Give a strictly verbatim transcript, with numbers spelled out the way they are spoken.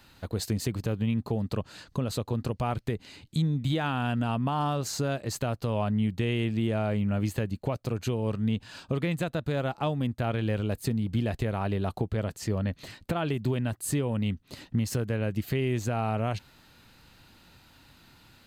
Questo in seguito ad un incontro con la sua controparte indiana. Miles è stato a New Delhi in una visita di quattro giorni organizzata per aumentare le relazioni bilaterali e la cooperazione tra le due nazioni. Il ministro della difesa Raj